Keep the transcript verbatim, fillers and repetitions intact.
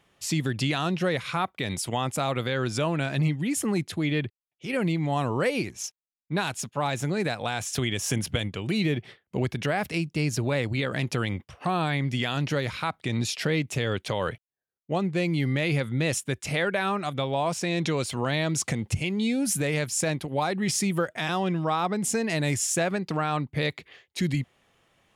Receiver DeAndre Hopkins wants out of Arizona, and he recently tweeted he don't even want a raise. Not surprisingly, that last tweet has since been deleted, but with the draft eight days away, we are entering prime DeAndre Hopkins trade territory. One thing you may have missed, the teardown of the Los Angeles Rams continues. They have sent wide receiver Allen Robinson and a seventh round pick to the